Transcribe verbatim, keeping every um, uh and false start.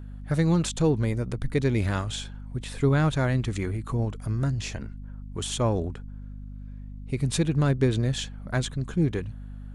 having once told me that the Piccadilly house, which throughout our interview he called a mansion, was sold. He considered my business as concluded,